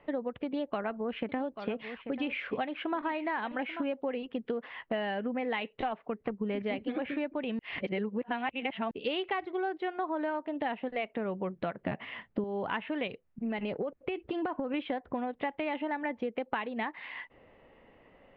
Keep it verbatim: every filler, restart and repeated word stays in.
রোবটকে দিয়ে করাবো সেটা হচ্ছে ওই যে শু- অনেক সময় হয় না আমরা শুয়ে পড়ি কিন্তু রুমের লাইটটা অফ করতে ভুলে যাই কিংবা শুয়ে পড়ি ভাঙাটিটা সব এই কাজগুলোর জন্য হলেও কিন্তু আসলে একটা রোবট দরকার। তো আসলে মানে অতীত কিংবা ভবিষ্যৎ কোনোটাতেই আসলে আমরা যেতে পারি না।